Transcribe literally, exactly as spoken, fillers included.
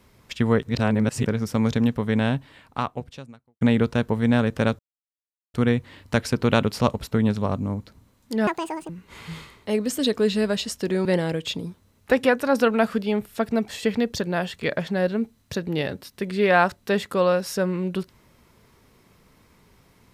navštěvuje řádné verze, které jsou samozřejmě povinné a občas nakouknej do té povinné literatury, tak se to dá docela obstojně zvládnout. No. A jak byste řekli, že je vaše studium náročný? Tak já teda zrovna chodím fakt na všechny přednášky až na jeden předmět, takže já v té škole jsem do